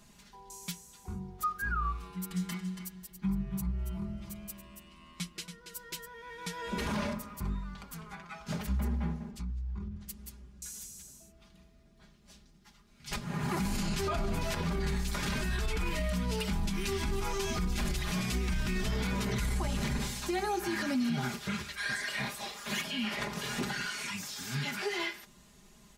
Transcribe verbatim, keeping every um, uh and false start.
Careful. Okay.